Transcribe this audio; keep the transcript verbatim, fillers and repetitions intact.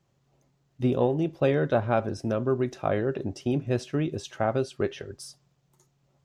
The only player to have his number retired in team history is Travis Richards.